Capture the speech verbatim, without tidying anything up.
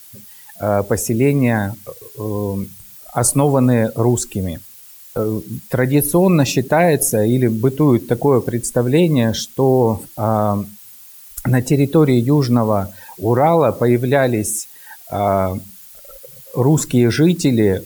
поселения, основанные русскими. Традиционно считается или бытует такое представление, что на территории Южного Урала появлялись русские жители